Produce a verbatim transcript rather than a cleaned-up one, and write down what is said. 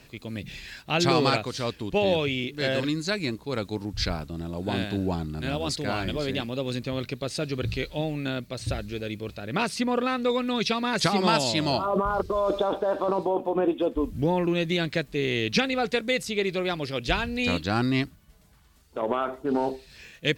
qui con me. Allora, ciao Marco, ciao a tutti. Poi vedo eh, un Inzaghi ancora corrucciato nella one to one. Nella one to one, poi sì. Vediamo, dopo sentiamo qualche passaggio perché ho un passaggio da riportare. Massimo Orlando con noi, ciao Massimo. Ciao Massimo. Ciao Marco, ciao Stefano, buon pomeriggio a tutti. Buon lunedì anche a te. Gianni Valterbezzi che ritroviamo, ciao Gianni. Ciao Gianni. Ciao Massimo. E